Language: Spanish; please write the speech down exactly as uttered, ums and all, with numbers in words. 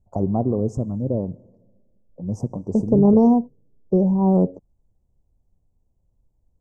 calmarlo de esa manera en, en ese Es que no acontecimiento. me has dejado